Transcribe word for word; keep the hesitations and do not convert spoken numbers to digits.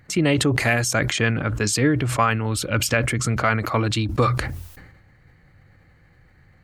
Antenatal Care section of the Zero to Finals Obstetrics and Gynecology book.